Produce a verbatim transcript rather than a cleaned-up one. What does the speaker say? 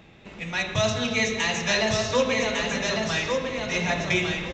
In my personal case as well as so many other friends of mine, they have been